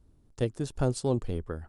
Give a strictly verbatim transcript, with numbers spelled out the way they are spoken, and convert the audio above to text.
Take this pencil and paper.